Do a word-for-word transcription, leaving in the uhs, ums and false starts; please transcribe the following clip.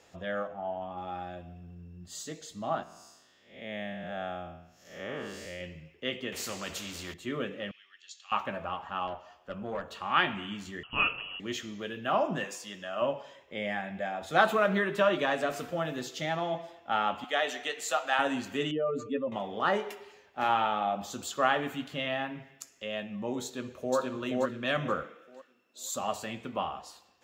They're on six months. And, and it gets so much easier too. And, and we were just talking about how the more time, the easier. I wish we would have known this, you know. And uh, so that's what I'm here to tell you guys. That's the point of this channel. Uh, if you guys are getting something out of these videos, give them a like. Um, subscribe if you can. And most importantly, remember, sauce ain't the boss.